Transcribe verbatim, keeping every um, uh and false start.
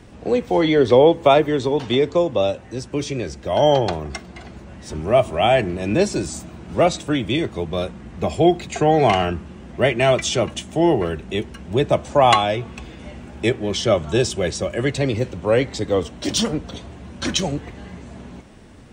Only four years old, five years old vehicle, but this bushing is gone. Some rough riding. And this is rust-free vehicle, but the whole control arm, right now it's shoved forward. It with a pry, it will shove this way. So every time you hit the brakes, it goes ka-chunk, ka-chunk.